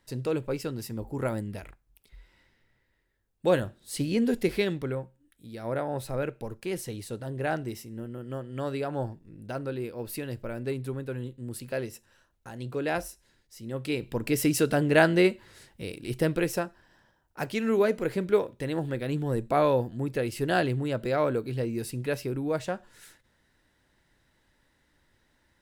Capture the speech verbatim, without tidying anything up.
en todos los países donde se me ocurra vender. Bueno, siguiendo este ejemplo, y ahora vamos a ver por qué se hizo tan grande, si no, no, no, no digamos dándole opciones para vender instrumentos musicales a Nicolás, sino que por qué se hizo tan grande eh, esta empresa. Aquí en Uruguay, por ejemplo, tenemos mecanismos de pago muy tradicionales, muy apegados a lo que es la idiosincrasia uruguaya.